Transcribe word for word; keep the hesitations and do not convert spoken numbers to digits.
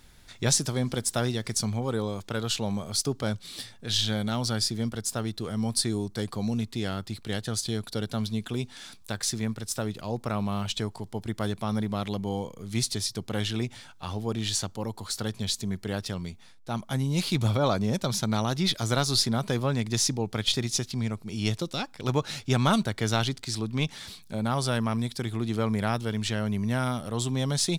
Ja si to viem predstaviť, a keď som hovoril v predošlom vstupe, že naozaj si viem predstaviť tú emóciu tej komunity a tých priateľstiev, ktoré tam vznikli, tak si viem predstaviť a oprav ma, Števko, po prípade pán Rybár, lebo vy ste si to prežili a hovoríš, že sa po rokoch stretneš s tými priateľmi. Tam ani nechýba veľa, nie? Tam sa naladíš a zrazu si na tej vlne, kde si bol pred štyridsiatimi rokmi. Je to tak? Lebo ja mám také zážitky s ľuďmi, naozaj mám niektorých ľudí veľmi rád, verím, že aj oni mňa, rozumieme si,